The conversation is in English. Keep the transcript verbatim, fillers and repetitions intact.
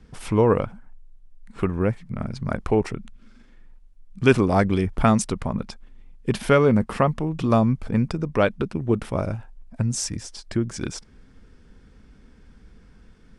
Flora could recognize my portrait. Little Ugly pounced upon it. It fell in a crumpled lump into the bright little wood fire and ceased to exist.